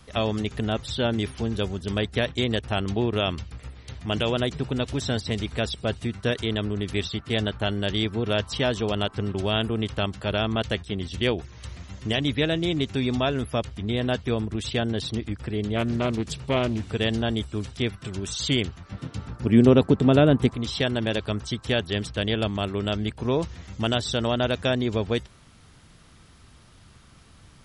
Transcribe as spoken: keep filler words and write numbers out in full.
ao amin'ny knapsa mifonja vojomaika eny Antanimora. Mandrawana itokona kosa ny syndicat Spatuta eny amin'ny université Antananarivo raha tsy azo ao anatin'ny roa andro ny tampikarama taken'izy ireo. Ny any ivelany ny tohimaly ny fampidiniana teo amin'ny Rosiana sy ny Ukrainiana notsipahan'ny Ukraine ny tolokevitry Rosia. Brionora Kotomalala ny teknisiana miaraka amintsika James Daniel Malona micro manasanao anaraka ny vaovao